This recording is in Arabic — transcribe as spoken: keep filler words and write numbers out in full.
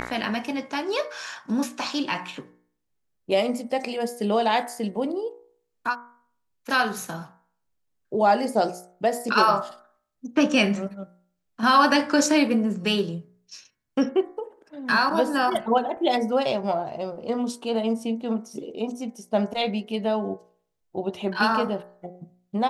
في الأماكن التانية مستحيل أكله. يعني انت بتاكلي بس اللي هو العدس البني آه، صلصة. وعليه صلصة بس كده؟ اه بس كده، مم. هو ده الكشري بالنسبة لي. اه بس والله. هو الاكل اذواق. ما- ايه المشكله؟ انت يمكن بت... انت بتستمتعي بيه كده و... وبتحبيه اه كده. لا